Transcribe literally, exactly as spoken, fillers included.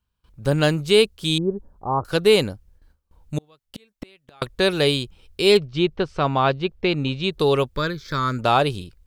धनंजय कीर आखदे न, मुवक्किल ते डाक्टर लेई एह् जित्त समाजिक ते निजी तौर पर शानदार ही।